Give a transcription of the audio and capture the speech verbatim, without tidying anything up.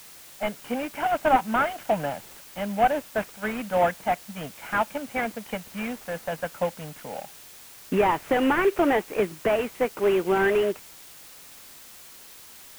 And can you tell us about mindfulness? And what is the three-door technique? How can parents and kids use this as a coping tool? Yeah, so mindfulness is basically learning